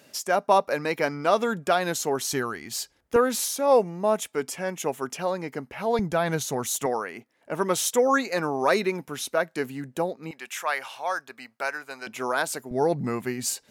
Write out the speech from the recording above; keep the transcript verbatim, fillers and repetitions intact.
step up and make another dinosaur series. There is so much potential for telling a compelling dinosaur story. And from a story and writing perspective, you don't need to try hard to be better than the Jurassic World movies.